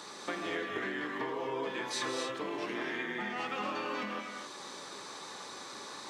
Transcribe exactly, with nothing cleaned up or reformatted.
Не приходится тужить.